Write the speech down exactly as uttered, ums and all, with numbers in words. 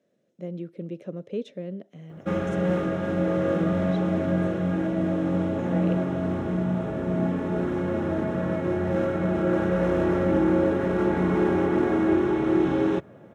then you can become a patron and